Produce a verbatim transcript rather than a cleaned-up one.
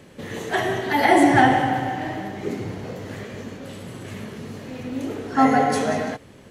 الأزهر. How about you?